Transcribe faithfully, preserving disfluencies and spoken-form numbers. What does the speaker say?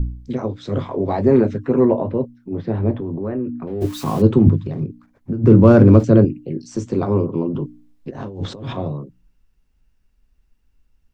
لا هو بصراحة، وبعدين أنا فاكر له لقطات مساهمات وأجوان أو صعدتهم بط- يعني ضد البايرن مثلا، الأسيست اللي عمله رونالدو. لا هو بصراحة